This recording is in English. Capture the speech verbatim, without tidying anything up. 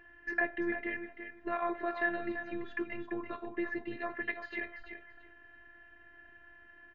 activated. The alpha channel is used to encode the opacity of a texture.